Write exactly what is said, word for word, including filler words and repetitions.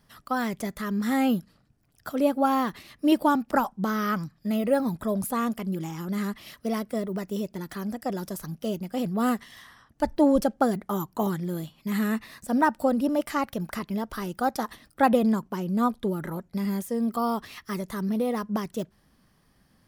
ก็อาจจะทำให้เขาเรียกว่ามีความเปราะบางในเรื่องของโครงสร้างกันอยู่แล้วนะคะเวลาเกิดอุบัติเหตุแต่ละครั้งถ้าเกิดเราจะสังเกตเนี่ยก็เห็นว่าประตูจะเปิดออกก่อนเลยนะคะสำหรับคนที่ไม่คาดเข็มขัดนิรภัยก็จะกระเด็นออกไปนอกตัวรถนะคะซึ่งก็อาจจะทำให้ได้รับบาดเจ็บ